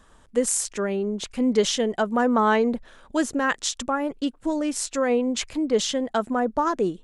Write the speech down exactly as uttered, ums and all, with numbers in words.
This strange condition of my mind was matched by an equally strange condition of my body.